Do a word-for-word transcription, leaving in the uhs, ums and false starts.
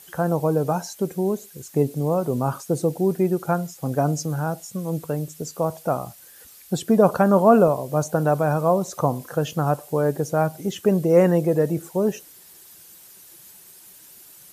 keine Rolle, was du tust. Es gilt nur, du machst es so gut wie du kannst, von ganzem Herzen und bringst es Gott dar. Es spielt auch keine Rolle, was dann dabei herauskommt. Krishna hat vorher gesagt, ich bin derjenige, der die Früchte